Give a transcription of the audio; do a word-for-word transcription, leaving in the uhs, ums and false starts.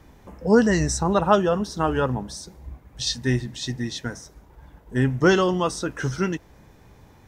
Öyle insanlar ha uyarmışsın ha uyarmamışsın. Bir şey, değiş bir şey değişmez. E, böyle olmazsa küfrün